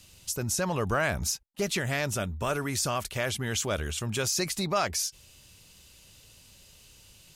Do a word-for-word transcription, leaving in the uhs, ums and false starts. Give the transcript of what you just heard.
than similar brands. Get your hands on buttery soft cashmere sweaters from just sixty bucks.